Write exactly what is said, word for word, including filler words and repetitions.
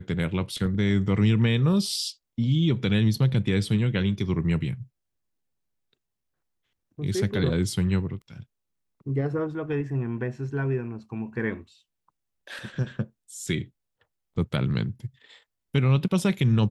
tener la opción de dormir menos y obtener la misma cantidad de sueño que alguien que durmió bien. Pues sí, Esa calidad pero de sueño brutal. ya sabes lo que dicen, en veces la vida no es como queremos. Sí, totalmente. Pero ¿no te pasa que no